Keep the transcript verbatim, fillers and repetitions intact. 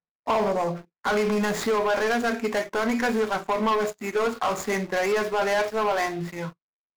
Obro. Eliminació, barreres arquitectòniques i reforma vestidors al Centre I A S Balears de València.